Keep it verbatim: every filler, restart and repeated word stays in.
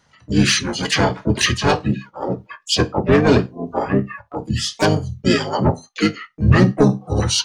Již na začátku třicátých let se objevily úvahy o výstavbě lanovky Nebo Horska.